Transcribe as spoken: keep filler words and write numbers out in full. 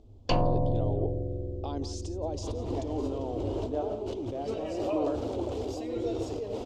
Uh, you know, I'm still, I still don't know. Now looking back at it,